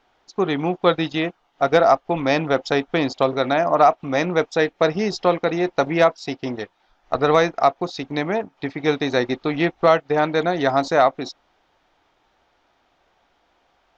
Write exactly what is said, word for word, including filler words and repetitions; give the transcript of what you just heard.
इसको रिमूव कर दीजिए। अगर आपको मेन वेबसाइट पे इंस्टॉल करना है, और आप मेन वेबसाइट पर ही इंस्टॉल करिए तभी आप सीखेंगे, अदरवाइज आपको सीखने में डिफिकल्टीज आएगी। तो ये पार्ट ध्यान देना, यहाँ से आप इस